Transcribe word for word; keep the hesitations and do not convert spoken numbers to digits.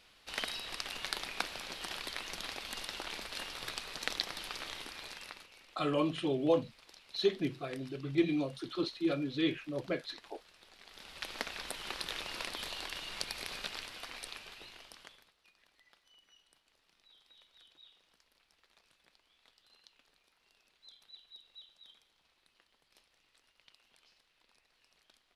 Alonso won, signifying the beginning of the Christianization of Mexico.